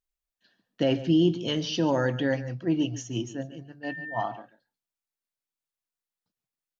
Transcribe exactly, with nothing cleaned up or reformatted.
They feed inshore during the breeding season in the midwater.